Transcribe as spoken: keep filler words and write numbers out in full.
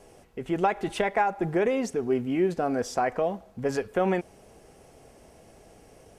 If you'd like to check out the goodies that we've used on this cycle, visit filming